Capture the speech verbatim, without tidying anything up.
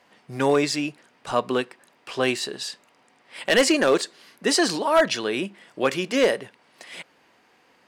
noisy public places. And as he notes, this is largely what he did.